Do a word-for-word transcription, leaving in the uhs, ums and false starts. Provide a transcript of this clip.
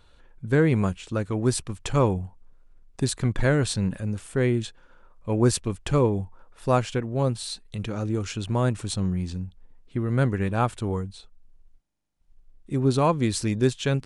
very much like a wisp of tow. This comparison and the phrase, a wisp of tow, flashed at once into Alyosha's mind for some reason. He remembered it afterwards. It was obviously this gentleman